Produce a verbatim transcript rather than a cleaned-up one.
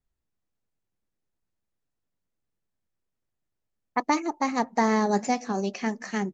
好吧，好吧，好吧，我再考虑看看。